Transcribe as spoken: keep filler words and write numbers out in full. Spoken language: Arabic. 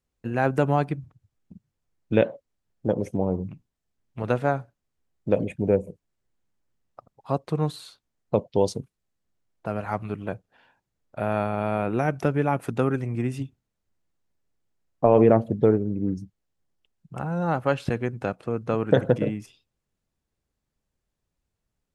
اللاعب ده مهاجم؟ لا. لا مش مهاجم. مدافع؟ لا مش مدافع. خط نص؟ خط وسط. طب الحمد لله. آه اللاعب ده بيلعب في الدوري الانجليزي؟ اه بيلعب في الدوري الانجليزي. ما انا فشتك انت بتوع الدوري الانجليزي.